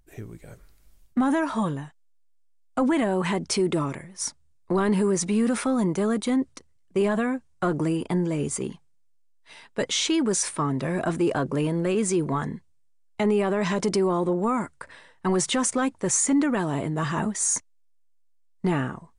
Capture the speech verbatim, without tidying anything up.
Here we go. Mother Holle. A widow had two daughters, one who was beautiful and diligent, the other ugly and lazy. But she was fonder of the ugly and lazy one, and the other had to do all the work, and was just like the Cinderella in the house. Now,